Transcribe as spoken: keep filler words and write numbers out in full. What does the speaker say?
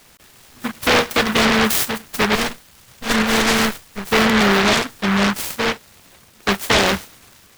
iteka rya minisitiri w'intebe ryemera umunsi icyaha